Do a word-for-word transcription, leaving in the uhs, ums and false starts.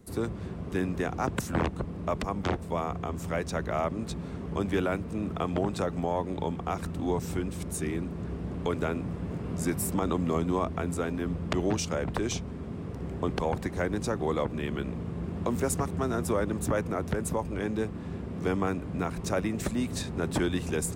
Denn der Abflug ab Hamburg war am Freitagabend und wir landen am Montagmorgen um acht Uhr fünfzehn und dann sitzt man um neun Uhr an seinem Büroschreibtisch und brauchte keinen Tag Urlaub nehmen. Und was macht man an so einem zweiten Adventswochenende, wenn man nach Tallinn fliegt? Natürlich lässt